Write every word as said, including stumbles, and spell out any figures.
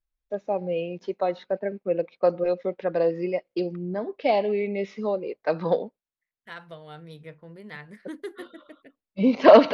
Totalmente, pode ficar tranquila que quando eu for pra Brasília, eu não quero ir nesse rolê, tá bom? Tá bom, amiga, combinado. Então